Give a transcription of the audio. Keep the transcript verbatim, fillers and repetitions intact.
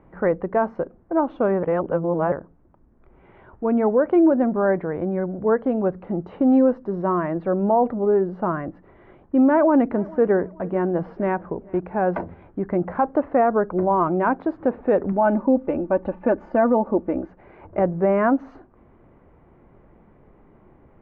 create the gusset, but I'll show you that a little later. When you're working with embroidery and you're working with continuous designs or multiple designs, you might want to consider, again, the snap hoop, because you can cut the fabric long, not just to fit one hooping, but to fit several hoopings. Advance